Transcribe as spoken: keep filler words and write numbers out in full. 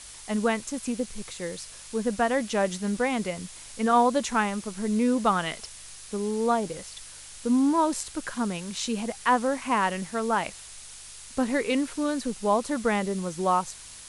and went to see the pictures with a better judge than Brandon, in all the triumph of her new bonnet, the lightest, the most becoming she had ever had in her life. But her influence with Walter Brandon was lost